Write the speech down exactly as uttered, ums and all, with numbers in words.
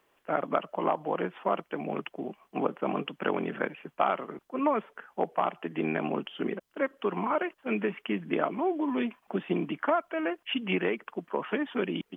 dar, dar colaborez foarte mult cu învățământul preuniversitar. Cunosc o parte din nemulțumire. Drept urmare, sunt deschis dialogului cu sindicatele și direct cu profesorii.